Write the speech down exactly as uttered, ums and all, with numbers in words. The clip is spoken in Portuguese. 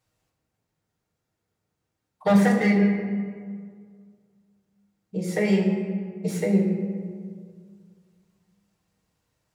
Com certeza. Isso aí. Isso aí.